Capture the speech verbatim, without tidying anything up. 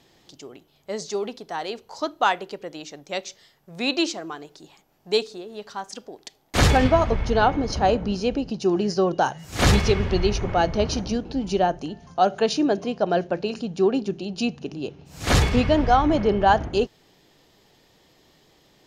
की जोड़ी। इस जोड़ी की तारीफ खुद पार्टी के प्रदेश अध्यक्ष वी डी शर्मा ने की है। देखिए ये खास रिपोर्ट। खंडवा उपचुनाव में छाई बीजेपी की जोड़ी जोरदार। बीजेपी प्रदेश उपाध्यक्ष जीतू जिराती और कृषि मंत्री कमल पटेल की जोड़ी जुटी जीत के लिए। भीगन गांव में दिन रात एक